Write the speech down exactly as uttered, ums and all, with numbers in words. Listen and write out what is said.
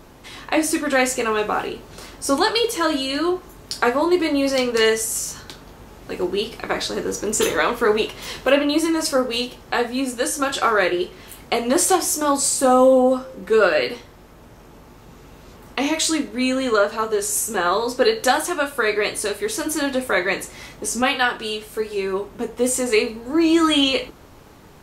I have super dry skin on my body. So let me tell you, I've only been using this like a week. I've actually had this been sitting around for a week, but I've been using this for a week. I've used this much already, and this stuff smells so good. I actually really love how this smells, but it does have a fragrance, so if you're sensitive to fragrance, this might not be for you, but this is a really